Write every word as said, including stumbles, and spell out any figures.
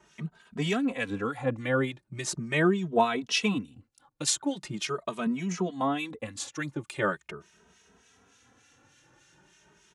the young editor had married Miss Mary Y. Cheney, a schoolteacher of unusual mind and strength of character.